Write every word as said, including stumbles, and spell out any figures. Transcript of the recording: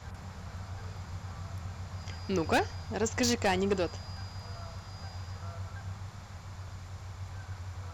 Ну-ка, расскажи-ка анекдот.